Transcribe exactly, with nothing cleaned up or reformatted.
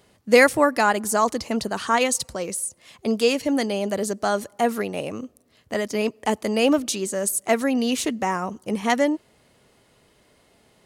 Therefore God exalted him to the highest place and gave him the name that is above every name, that at the name of Jesus every knee should bow in heaven